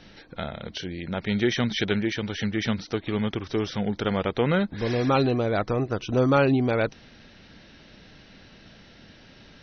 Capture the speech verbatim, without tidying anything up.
czyli na pięćdziesiąt, siedemdziesiąt, osiemdziesiąt, sto kilometrów to już są ultramaratony. Bo normalny maraton, znaczy normalni maraton